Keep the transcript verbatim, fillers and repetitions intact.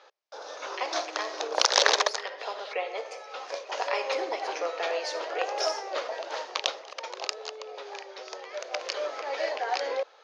I like apples, pears, and pomegranate, but I do like strawberries or grapes.